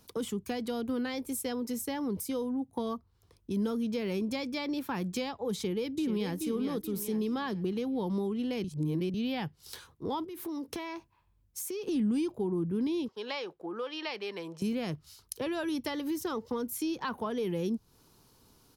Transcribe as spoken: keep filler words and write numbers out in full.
oṣù kẹjọ ọdún nineteen seventy seven tí orúkọ ìnagijẹ rẹ̀ ń jẹ́ Jennifer jẹ́ òṣèrébìnrin àti olóòtú sinimá àgbéléwò ọmọ orílẹ̀-èdè Nàìjíríà. Wọ́n bí Fúnkẹ́ sí ìlú Ìkòròdú ní ìpínlẹ̀ Èkó lórílẹ̀-èdè Nàìjíríà. Eré orí tẹlifíṣàn kan tí àkọlé rẹ̀